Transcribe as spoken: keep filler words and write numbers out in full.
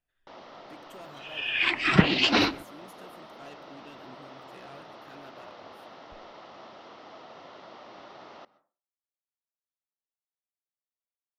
Victor Harald Uhl wuchs als jüngster von drei Brüdern in Montreal, Kanada auf.